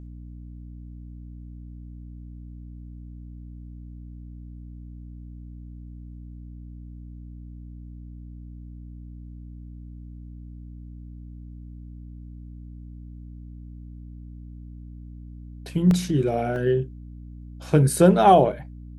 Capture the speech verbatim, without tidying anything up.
听起来很深奥哎。